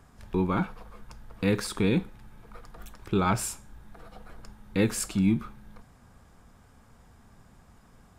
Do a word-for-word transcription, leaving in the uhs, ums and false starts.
over x squared plus x cubed